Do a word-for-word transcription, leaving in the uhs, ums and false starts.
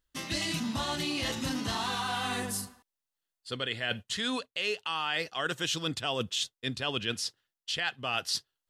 Big money at Menards. Somebody had two A I, artificial intelligence, intelligence chatbots